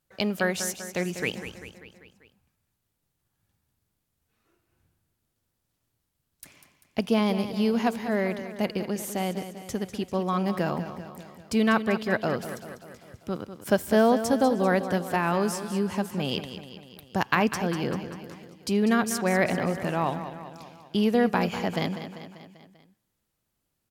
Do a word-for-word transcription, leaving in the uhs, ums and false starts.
in verse thirty-three. Again, you have heard that it was said to the people long ago, do not break your oath, but fulfill to the Lord the vows you have made. But I tell you, do not swear an oath at all, either by heaven